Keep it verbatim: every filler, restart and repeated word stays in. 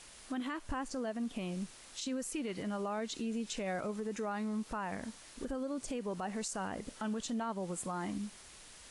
When half-past eleven came, she was seated in a large easy chair over the drawing-room fire, with a little table by her side, on which a novel was lying.